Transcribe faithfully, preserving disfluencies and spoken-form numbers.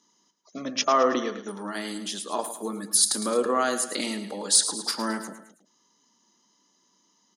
The majority of the range is off-limits to motorized and bicycle travel.